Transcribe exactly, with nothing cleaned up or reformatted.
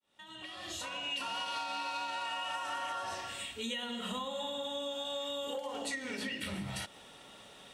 Young home. One, two, three.